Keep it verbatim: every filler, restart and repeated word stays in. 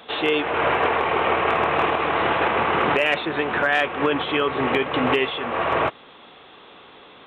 shape. Dash isn't cracked, windshield's in good condition.